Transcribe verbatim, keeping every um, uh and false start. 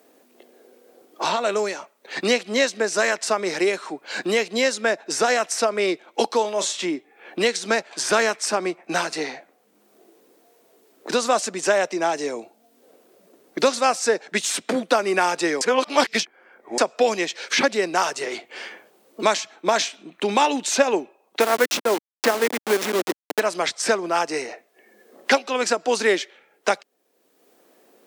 Halelúja. Nech nie sme zajatcami hriechu. Nech nie sme zajatcami okolností. Nech sme zajatcami nádeje. Kto z vás chce byť zajatý nádejou? Kto z vás chce byť spútaný nádejou? Sa pohneš, všade je nádej. Máš, máš tú malú celu, ktorá väčšinou ťa limituje v živote. Teraz máš celú nádeje. Kamkoľvek sa pozrieš, tak